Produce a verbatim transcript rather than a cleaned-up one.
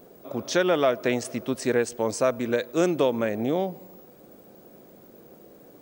cu celelalte instituții responsabile în domeniu